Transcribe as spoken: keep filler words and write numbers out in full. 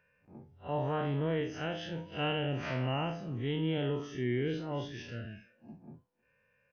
Auch war die neue Zeitschrift kleineren Formats und weniger luxuriös ausgestattet.